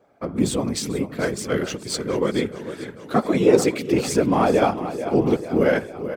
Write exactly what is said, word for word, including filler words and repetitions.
vizualnih slika i svega što ti se dogodi, kako jezik tih zemalja oblikuje